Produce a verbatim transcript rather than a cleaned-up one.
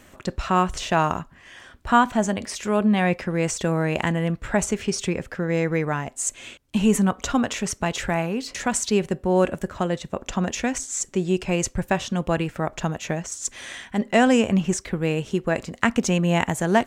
Doctor Parth Shah. Parth has an extraordinary career story and an impressive history of career rewrites. He's an optometrist by trade, trustee of the board of the College of Optometrists, the U K's professional body for optometrists, and earlier in his career he worked in academia as a lecturer